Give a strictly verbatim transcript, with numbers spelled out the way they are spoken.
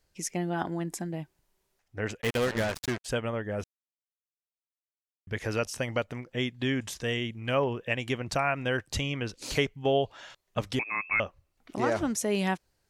He's going to go out and win Sunday. There's eight other guys, too, seven other guys. Because that's the thing about them eight dudes. They know any given time their team is capable of getting up. A lot yeah. of them say you have